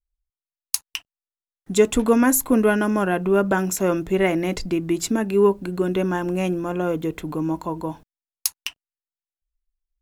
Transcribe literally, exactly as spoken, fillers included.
Jotugo ma skundwa nomor aduwa bang' soyo mpira e net dibich ma giwuok gi gonde mang'eny moloyo jotugo moko go.